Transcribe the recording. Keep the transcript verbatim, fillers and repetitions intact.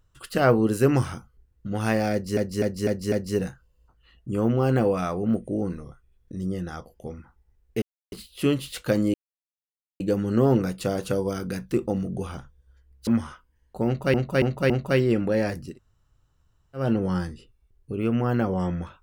Kukyaburize muha muha yagira nyowe omwana waawe omukundwa ninye nakukoma. Ekicuncu kikanyiga munonga kyakya rwagati omuguha muha konka yembwa yagira bana wange ori omwana wa muha.